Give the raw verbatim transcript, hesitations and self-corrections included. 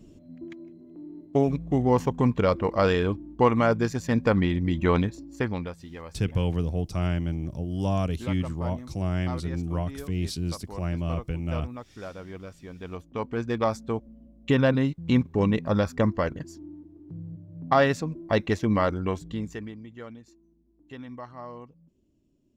un jugoso contrato a dedo por más de sesenta mil millones según la silla vacía. Tip over the whole time and a lot of huge rock climbs and rock faces to climb up and uh, una clara violación de los topes de gasto que la ley impone a las campañas. A eso hay que sumar los quince mil millones que el embajador